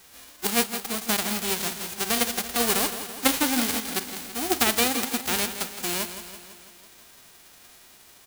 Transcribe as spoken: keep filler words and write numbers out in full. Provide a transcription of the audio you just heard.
وهيك بكون صار عندي جاهز. ببلش أفوره من حجم الإبرة وبعدين بحط عليه التغطية.